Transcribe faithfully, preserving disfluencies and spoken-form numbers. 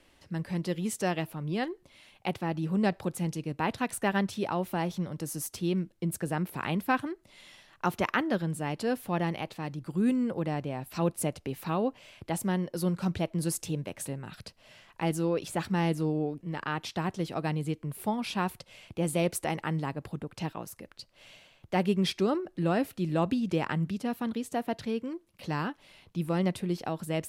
Man könnte Riester reformieren, etwa die hundertprozentige Beitragsgarantie aufweichen und das System insgesamt vereinfachen. Auf der anderen Seite fordern etwa die Grünen oder der V Z B V, dass man so einen kompletten Systemwechsel macht. Also ich sag mal so eine Art staatlich organisierten Fonds schafft, der selbst ein Anlageprodukt herausgibt. Dagegen Sturm läuft die Lobby der Anbieter von Riester-Verträgen. Klar, die wollen natürlich auch selbst